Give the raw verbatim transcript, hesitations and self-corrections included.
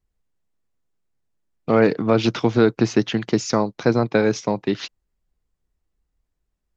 Oui, bah, je trouve que c'est une question très intéressante et